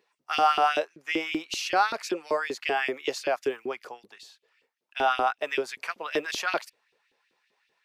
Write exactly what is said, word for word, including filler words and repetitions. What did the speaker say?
Uh, the Sharks and Warriors game yesterday afternoon, we called this. Uh, and there was a couple of, and the Sharks